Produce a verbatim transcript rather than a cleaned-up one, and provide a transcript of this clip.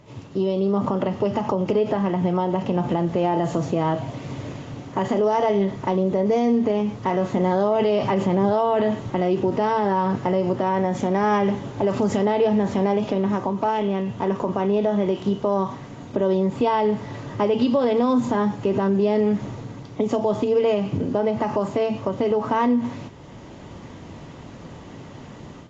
y venimos con respuestas concretas a las demandas que nos plantea la sociedad. A saludar al, al intendente, a los senadores, al senador, a la diputada, a la diputada nacional, a los funcionarios nacionales que hoy nos acompañan, a los compañeros del equipo provincial, al equipo de NOSA, que también hizo posible. ¿Dónde está José? José Luján.